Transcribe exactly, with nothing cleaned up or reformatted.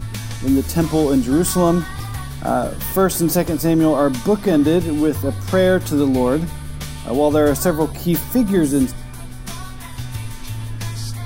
in the temple in Jerusalem. Uh, First and Second Samuel are bookended with a prayer to the Lord. Uh, while there are several key figures in